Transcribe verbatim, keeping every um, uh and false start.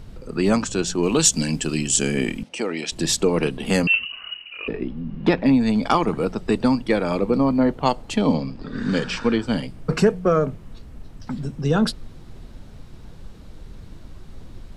the youngsters who are listening to these uh, curious, distorted hymns uh, get anything out of it that they don't get out of an ordinary pop tune. Mitch, what do you think? Kip, uh, the, the youngsters